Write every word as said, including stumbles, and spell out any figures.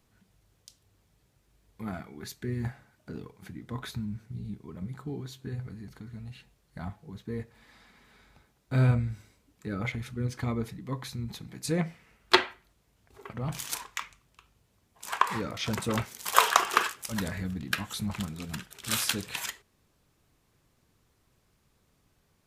äh, U S B, also für die Boxen oder Micro-U S B, weiß ich jetzt gerade gar nicht. Ja, U S B. Ähm, ja, wahrscheinlich Verbindungskabel für die Boxen zum P C. Oder? Ja, scheint so. Und ja, hier haben wir die Boxen nochmal in so einem Plastik.